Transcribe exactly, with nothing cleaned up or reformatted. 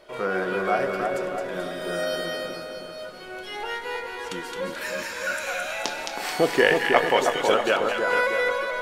Uh, you like it, and uh, see you soon. Ok, a posto, ci abbiamo.